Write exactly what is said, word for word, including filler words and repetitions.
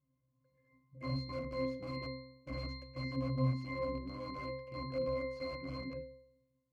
Bus numbers London, East West, Norwood, Kingdom, outside London.